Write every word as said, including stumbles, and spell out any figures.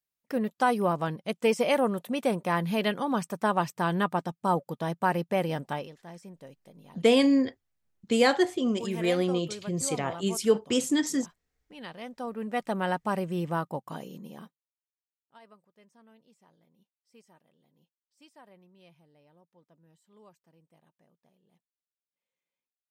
Näkynyt tajuavan, ettei se eronnut mitenkään heidän omasta tavastaan napata paukku tai pari perjantai-iltaisin töitten jälkeen. Then the other thing that you really need to consider is your businesses. Minä rentouduin vetämällä pari viivaa kokaiinia. Aivan kuten sanoin isälleni, sisarelleni, sisareni miehelle ja lopulta myös luostarin terapeuteille.